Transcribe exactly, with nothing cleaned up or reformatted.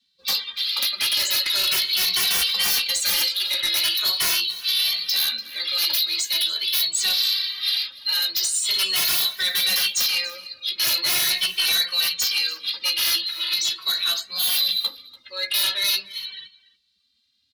because of the COVID pandemic, they decided to keep everybody healthy, and um, they're going to reschedule it again. So um, just sending that out for everybody to be aware. I think they are going to maybe use the courthouse lawn for a gathering.